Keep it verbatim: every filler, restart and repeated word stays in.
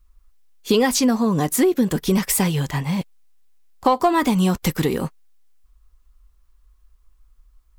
東の方が随分ときな臭いようだね。ここまで匂ってくるよ。